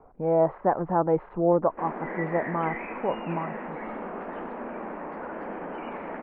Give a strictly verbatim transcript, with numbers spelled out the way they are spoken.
Yes, that was how they swore the officers at my court-martial.